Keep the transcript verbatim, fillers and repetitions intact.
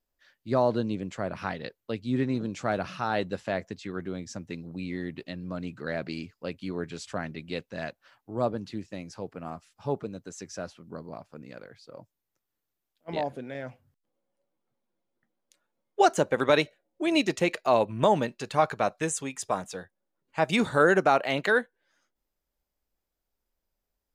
y'all didn't even try to hide it. Like you didn't even try to hide the fact that you were doing something weird and money grabby. Like you were just trying to get that rubbing two things, hoping off, hoping that the success would rub off on the other. So I'm yeah. off it now. What's up, everybody? We need to take a moment to talk about this week's sponsor. Have you heard about Anchor?